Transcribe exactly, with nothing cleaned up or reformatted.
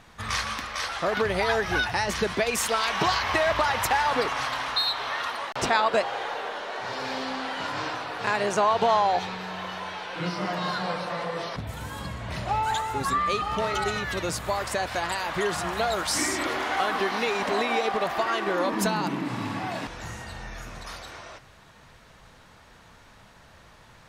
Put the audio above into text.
Herbert Harrigan has the baseline, blocked there by Talbot. Talbot, that is all ball. It was an eight-point lead for the Sparks at the half. Here's Nurse underneath. Lee able to find her up top.